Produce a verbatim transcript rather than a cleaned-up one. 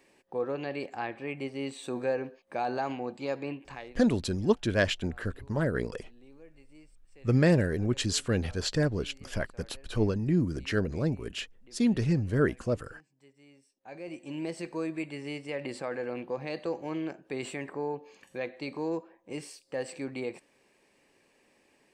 coronary artery disease, sugar, kala motiabin, thyroid. Pendleton looked at Ashton-Kirk admiringly. The manner in which his friend had established the fact that Spatola knew the German language seemed to him very clever. अगर इनमें से कोई भी disease या disorder उनको है तो उन पेशेंट को व्यक्ति को इस टेस्ट क्यू डी एक्स